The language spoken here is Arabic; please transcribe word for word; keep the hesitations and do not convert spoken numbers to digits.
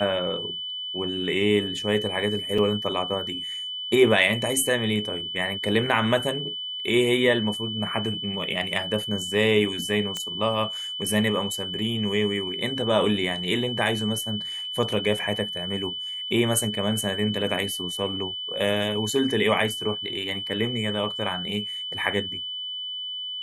والايه شويه الحاجات الحلوه اللي انت طلعتها دي، ايه بقى يعني انت عايز تعمل ايه؟ طيب يعني اتكلمنا عامه، ايه هي المفروض نحدد م- يعني اهدافنا ازاي وازاي نوصل لها وازاي نبقى مثابرين و و و انت بقى قول لي يعني ايه اللي انت عايزه مثلا الفتره الجايه في حياتك تعمله؟ ايه مثلا كمان سنتين ثلاثه عايز توصل له؟ آه وصلت لايه وعايز تروح لايه؟ يعني كلمني كده اكتر عن ايه الحاجات دي.